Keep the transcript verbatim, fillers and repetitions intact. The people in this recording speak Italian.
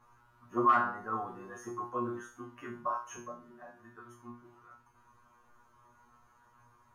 Giovanni da Udine si propone gli stucchi e Baccio Bandinelli della scultura.